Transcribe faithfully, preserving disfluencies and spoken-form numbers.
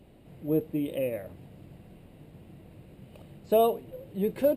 with the air. So you could